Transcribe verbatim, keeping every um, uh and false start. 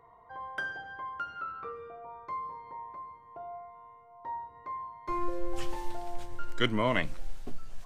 Good morning.